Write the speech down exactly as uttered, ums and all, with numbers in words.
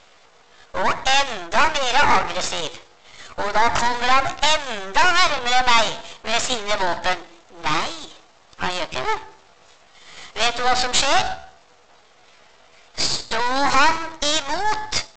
og enda mer aggressiv. Og da kommer han enda nærmere meg med sine våpen. Nei, han gjør ikke det. Vet du hva som skjer? Stå han imot